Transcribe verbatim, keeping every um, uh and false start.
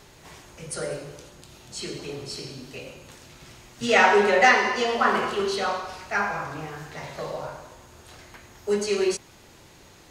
会做受定十二界。伊也为着咱永远的救赎甲活命来祷告。有一位